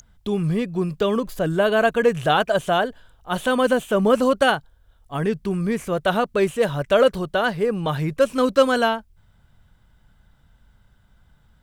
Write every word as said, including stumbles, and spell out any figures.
तुम्ही गुंतवणूक सल्लागाराकडे जात असाल असा माझा समज होता आणि तुम्ही स्वतः पैसे हाताळत होता हे माहीतच नव्हतं मला.